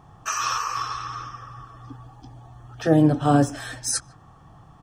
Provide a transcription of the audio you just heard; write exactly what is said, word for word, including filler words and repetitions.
During the pause,